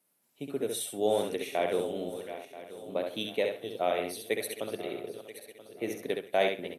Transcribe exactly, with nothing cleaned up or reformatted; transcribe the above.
He could have sworn the shadow moved, but he kept his eyes fixed on the dais, his grip tightening.